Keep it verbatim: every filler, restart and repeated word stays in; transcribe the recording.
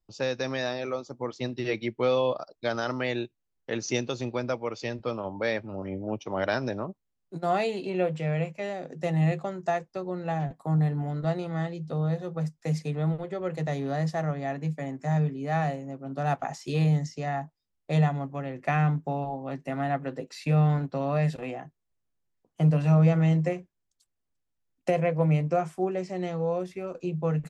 C D T me dan el once por ciento y aquí puedo ganarme el, el ciento cincuenta por ciento, no, hombre, es muy, mucho más grande, ¿no? No, y, y lo chévere es que tener el contacto con la, con el mundo animal y todo eso, pues te sirve mucho porque te ayuda a desarrollar diferentes habilidades, de pronto la paciencia, el amor por el campo, el tema de la protección, todo eso ya. Entonces, obviamente, te recomiendo a full ese negocio y por